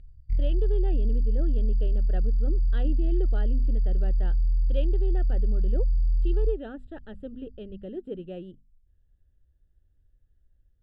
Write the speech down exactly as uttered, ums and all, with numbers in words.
రెండువేల ఎనిమిదిలో ఎన్నికైన ప్రభుత్వం ఐదేళ్లు పాలించిన తర్వాత రెండువేల పదమూడులో చివరి రాష్ట్ర అసెంబ్లీ ఎన్నికలు జరిగాయి.